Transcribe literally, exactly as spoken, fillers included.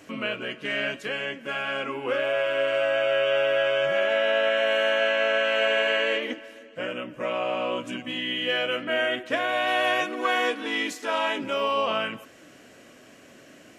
Man, they can't take that away. And I'm proud to be an American, where at least I know I'm